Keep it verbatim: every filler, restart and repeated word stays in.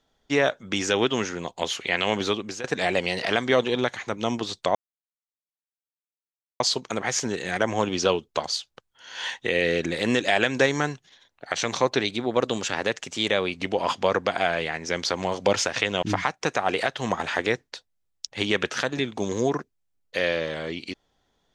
هي بيزودوا مش بينقصوا، يعني هم بيزودوا بالذات الاعلام. يعني الاعلام بيقعد يقول لك احنا بننبذ التعصب، انا بحس ان الاعلام هو اللي بيزود التعصب. آه، لان الاعلام دايما عشان خاطر يجيبوا برضو مشاهدات كتيره ويجيبوا اخبار بقى، يعني زي ما بيسموها اخبار ساخنه، مم. فحتى تعليقاتهم على الحاجات هي بتخلي الجمهور آه،